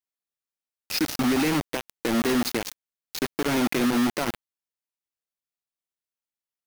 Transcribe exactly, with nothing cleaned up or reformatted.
Sus violentas tendencias se fueron incrementando.